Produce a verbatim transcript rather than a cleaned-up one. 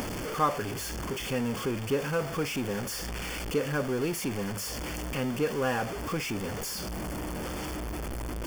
properties, which can include GitHub push events, GitHub release events, and GitLab push events.